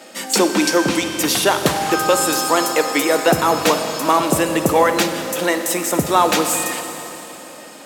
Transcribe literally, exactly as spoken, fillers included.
So we hurry to shop, the buses run every other hour. Mom's in the garden, planting some flowers.